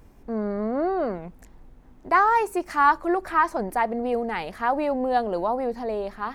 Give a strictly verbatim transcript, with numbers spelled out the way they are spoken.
อืมได้สิคะคุณลูกค้าสนใจเป็นวิวไหนคะวิวเมืองหรือว่าวิวทะเลคะ